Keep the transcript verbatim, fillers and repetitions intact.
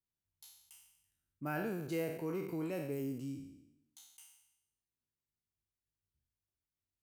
Màálù jẹ koríko lẹ́gbẹ̀ẹ́ igi.